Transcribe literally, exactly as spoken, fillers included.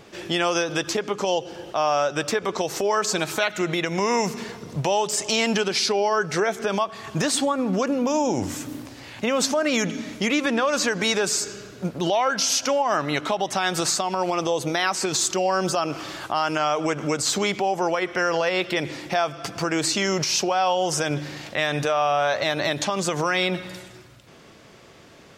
You know, the, the typical uh, the typical force and effect would be to move boats into the shore, drift them up. This one wouldn't move. And you know, it's funny, you'd, you'd even notice there'd be this large storm, you know, a couple times a summer, one of those massive storms on on uh, would would sweep over White Bear Lake and have produce huge swells and and uh, and and tons of rain.